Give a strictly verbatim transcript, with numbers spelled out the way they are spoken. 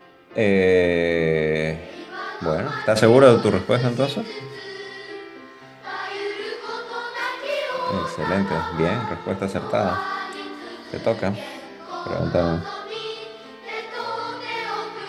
Eh, bueno, ¿estás seguro de tu respuesta entonces? Excelente, bien, respuesta acertada. Te toca. Pregúntame.